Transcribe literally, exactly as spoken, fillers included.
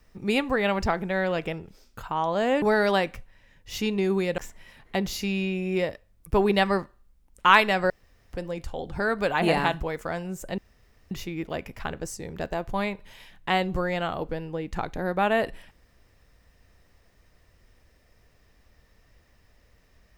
Me and Brianna were talking to her like in college where like she knew we had and she but we never I never openly told her, but I yeah. had had boyfriends and she like kind of assumed at that point, and Brianna openly talked to her about it.